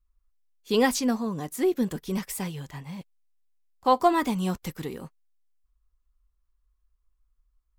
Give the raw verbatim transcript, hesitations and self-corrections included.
東の方が随分ときな臭いようだね。ここまで匂ってくるよ。